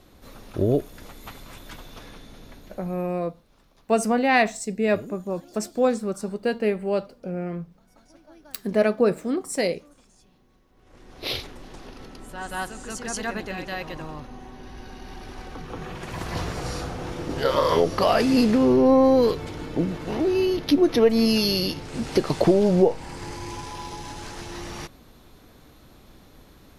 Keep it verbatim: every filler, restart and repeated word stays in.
О. Э, позволяешь себе воспользоваться вот этой вот э, дорогой функцией.